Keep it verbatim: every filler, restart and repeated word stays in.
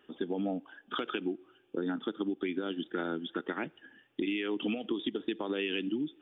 C'est vraiment très très beau. Il y a un très très beau paysage jusqu'à jusqu'à Carhaix. Et autrement, on peut aussi passer par la R N douze.